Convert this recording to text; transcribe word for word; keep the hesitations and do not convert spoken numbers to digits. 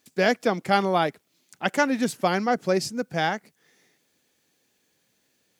respect, I'm kind of like, I kind of just find my place in the pack.